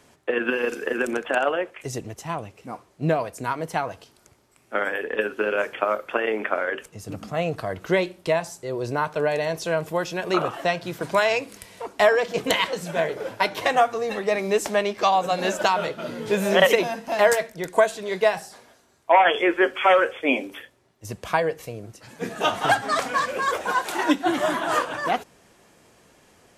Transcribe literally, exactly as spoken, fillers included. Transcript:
Is it is it metallic? Is it metallic? No. No, it's not metallic. All right. Is it a car playing card? Is it a playing card? Great guess. It was not the right answer, unfortunately, but thank you for playing. Eric in Asbury. I cannot believe we're getting this many calls on this topic. This is insane. Hey. Eric, your question, your guess. All right. Is it pirate themed? Is it pirate themed?